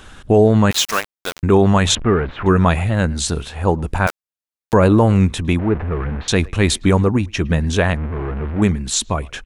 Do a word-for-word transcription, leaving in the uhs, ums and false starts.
All my strength and all my spirits were in my hands that held the power, for I longed to be with her in a safe place beyond the reach of men's anger and of women's spite.